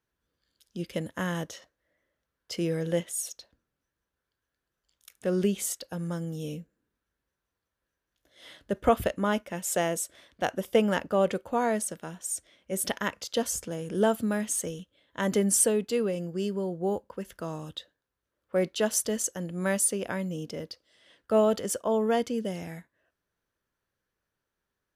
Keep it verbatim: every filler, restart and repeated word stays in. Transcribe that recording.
you can add to your list. The least among you. The prophet Micah says that the thing that God requires of us is to act justly, love mercy, and in so doing we will walk with God. Where justice and mercy are needed, God is already there.